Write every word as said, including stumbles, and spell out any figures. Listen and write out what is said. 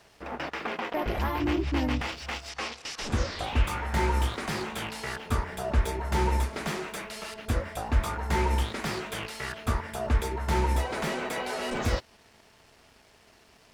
Rapid eye movement.